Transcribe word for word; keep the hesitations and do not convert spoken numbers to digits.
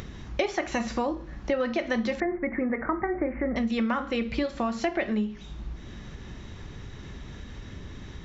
If successful, they will get the difference between the compensation and the amount they appealed for separately.